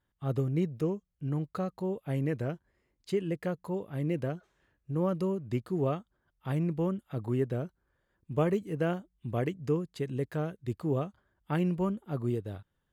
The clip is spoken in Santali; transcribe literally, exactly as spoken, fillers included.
ᱟᱫᱚ ᱱᱤᱛ ᱫᱚ ᱱᱚᱝᱠᱟ ᱠᱚ ᱟᱹᱭᱤᱱᱮᱫᱟ ᱾ ᱪᱮᱫ ᱞᱮᱠᱟ ᱠᱚ ᱟᱹᱭᱤᱱᱮᱫᱟ? ᱱᱚᱣᱟ ᱫᱚ ᱫᱤᱠᱩᱣᱟᱜ ᱟᱹᱭᱤᱱ ᱵᱚᱱ ᱟᱹᱜᱩᱭᱮᱫᱟ, ᱵᱟᱹᱲᱤᱡ ᱮᱫᱟ ᱾ ᱵᱟᱹᱲᱤᱡ ᱫᱚ ᱪᱮᱫ ᱞᱮᱠᱟ? ᱫᱤᱠᱩᱣᱟᱜ ᱟᱹᱭᱤᱱ ᱵᱚᱱ ᱟᱹᱜᱩᱭᱮᱫᱟ